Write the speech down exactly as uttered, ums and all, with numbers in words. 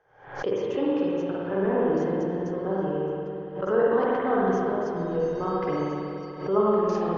Its trinkets are primarily sentimental value, although it might command a specimen over the market. The longer